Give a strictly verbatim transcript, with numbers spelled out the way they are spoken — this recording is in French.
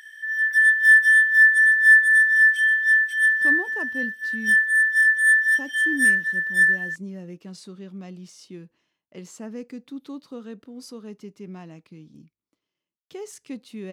Comment t'appelles-tu? Fatimé, répondait Aznir avec un sourire malicieux. Elle savait que toute autre réponse aurait été mal accueillie. Qu'est-ce que tu